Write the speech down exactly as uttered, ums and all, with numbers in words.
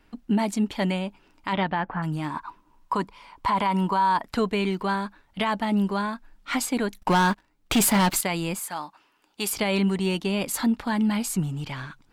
맞은편에 아라바 광야, 곧 바란과 도벨과 라반과 하세롯과 디사합 사이에서 이스라엘 무리에게 선포한 말씀이니라.